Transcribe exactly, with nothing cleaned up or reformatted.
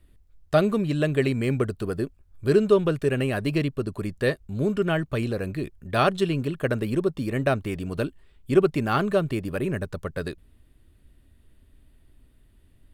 தங்கும் இல்லங்களை மேம்படுத்துவது, விருந்தோம்பல் திறனை அதிகரிப்பது குறித்த மூன்று நாள் பயிலரங்கு டார்ஜிலிங்கில் கடந்த இருபத்து இரண்டாம் தேதி முதல் இருபத்து நான்காம் தேதி வரை நடத்தப்பட்டது.